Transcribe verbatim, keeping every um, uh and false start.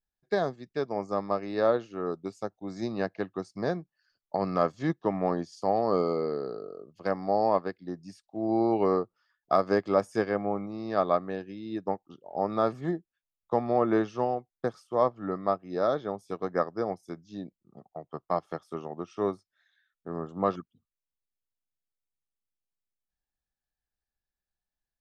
Été invité dans un mariage, heu, de sa cousine il y a quelques semaines. On a vu comment ils sont, heu, vraiment avec les discours, heu, avec la cérémonie à la mairie. Donc j on a vu comment les gens perçoivent le mariage et on s'est regardé, on s'est dit: «On peut pas faire ce genre de choses». Heu, moi je